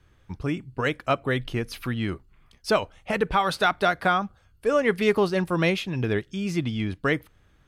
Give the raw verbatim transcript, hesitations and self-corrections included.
Complete brake upgrade kits for you. So head to power stop dot com, fill in your vehicle's information into their easy-to-use brake